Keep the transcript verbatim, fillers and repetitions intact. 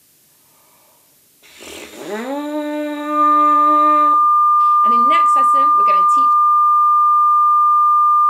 And in next lesson, we're going to teach